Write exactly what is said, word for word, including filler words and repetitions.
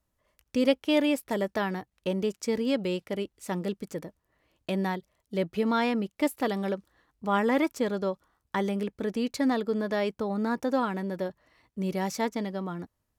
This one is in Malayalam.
തിരക്കേറിയ സ്ഥലത്താണ് എൻറെ ചെറിയ ബേക്കറി സങ്കൽപ്പിച്ചത്, എന്നാൽ ലഭ്യമായ മിക്ക സ്ഥലങ്ങളും വളരെ ചെറുതോ അല്ലെങ്കിൽ പ്രതീക്ഷ നൽകുന്നതായി തോന്നാത്തതോ ആണെന്നത് നിരാശാജനകമാണ്.